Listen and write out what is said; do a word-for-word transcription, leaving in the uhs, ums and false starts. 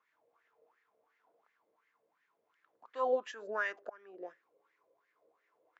Кто лучше знает Камиля?